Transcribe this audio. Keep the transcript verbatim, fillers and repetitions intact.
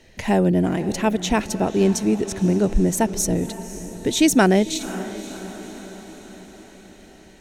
Kerwin and I would have a chat about the interview that's coming up in this episode, but she's managed.